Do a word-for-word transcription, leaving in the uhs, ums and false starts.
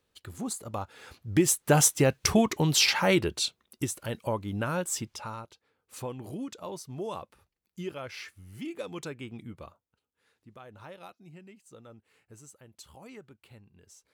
gewusst, aber bis dass der Tod uns scheidet, ist ein Originalzitat von Ruth aus Moab, ihrer Schwiegermutter gegenüber. Die beiden heiraten hier nicht, sondern es ist ein Treuebekenntnis